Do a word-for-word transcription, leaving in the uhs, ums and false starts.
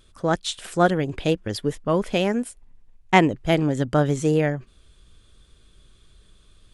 clutched fluttering papers with both hands, and the pen was above his ear.